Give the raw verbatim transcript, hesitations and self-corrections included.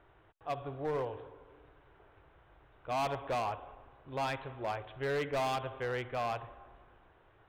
of the world. God of God, light of light, very God of very God,